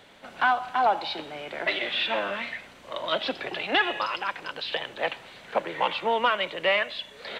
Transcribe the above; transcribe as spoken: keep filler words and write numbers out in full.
I'll, I'll audition later. Are you shy? Oh, that's a pity. Never mind, I can understand that. Probably wants more money to dance.